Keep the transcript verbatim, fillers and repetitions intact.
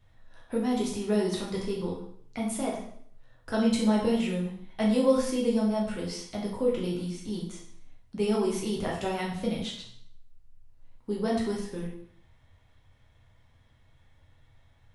Her Majesty rose from the table and said, "Come into my bedroom, and you will see the young Empress and the court ladies eat. They always eat after I am finished." We went with her.